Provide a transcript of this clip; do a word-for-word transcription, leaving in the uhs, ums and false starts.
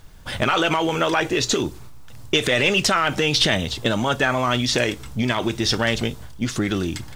And I let my woman know like this too. If at any time things change, in a month down the line you say you're not with this arrangement, you free to leave.